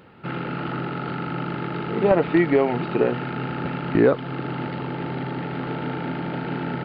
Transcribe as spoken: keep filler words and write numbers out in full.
We got a few good ones today. Yep.